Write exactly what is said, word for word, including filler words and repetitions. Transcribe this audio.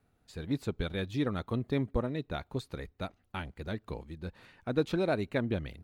servizio per reagire a una contemporaneità costretta, anche dal Covid, ad accelerare i cambiamenti